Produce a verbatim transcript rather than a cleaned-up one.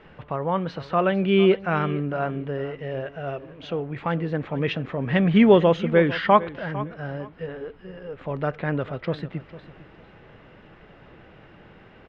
Parwan, Mister Salangi, and, and uh, uh, so we find this information from him. He was also very shocked and, uh, uh, for that kind of atrocity.